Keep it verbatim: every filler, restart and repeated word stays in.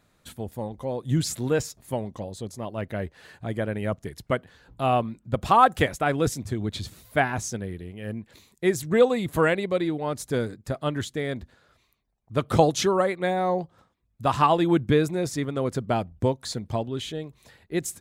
full phone call, useless phone call. So it's not like I, I got any updates. But um, the podcast I listen to, which is fascinating and is really for anybody who wants to to understand the culture right now, the Hollywood business, even though it's about books and publishing, it's